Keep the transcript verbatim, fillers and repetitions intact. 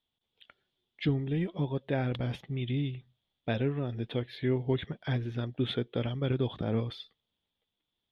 جمله آقا دربست میری برای راننده تاکسی و حکم عزیزم دوست دارم برای دختراست.